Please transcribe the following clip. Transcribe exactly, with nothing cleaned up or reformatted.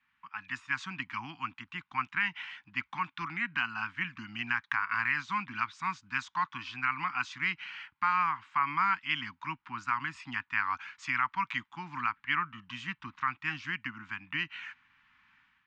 à destination des Gao ont été contraints de contourner dans la ville de Menaka en raison de l'absence d'escorte généralement assurée par Fama et les groupes armés signataires. Ces rapports qui couvrent la période du dix-huit au trente et un juillet deux mille vingt-deux